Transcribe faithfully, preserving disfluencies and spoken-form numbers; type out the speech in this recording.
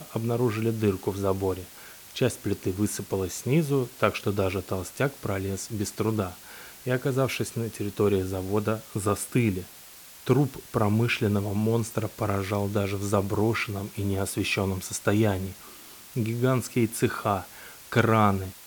обнаружили дырку в заборе. Часть плиты высыпалась снизу, так что даже толстяк пролез без труда, и, оказавшись на территории завода, застыли. Труп промышленного монстра поражал даже в заброшенном и неосвещенном состоянии. Гигантские цеха, краны,